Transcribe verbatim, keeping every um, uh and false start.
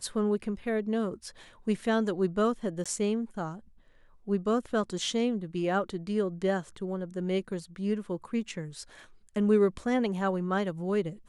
when we compared notes, we found that we both had the same thought. We both felt ashamed to be out to deal death to one of the Maker's beautiful creatures, and we were planning how we might avoid it.